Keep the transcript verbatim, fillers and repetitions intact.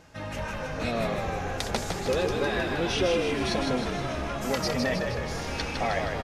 Uh, so that, that, let's show you some of what's connected. All right.